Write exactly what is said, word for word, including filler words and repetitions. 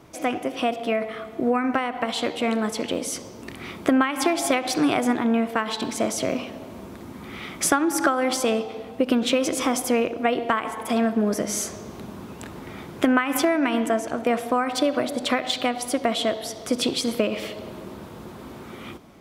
distinctive headgear worn by a bishop during liturgies. The mitre certainly isn't a new fashion accessory. Some scholars say we can trace its history right back to the time of Moses. The mitre reminds us of the authority which the Church gives to bishops to teach the faith.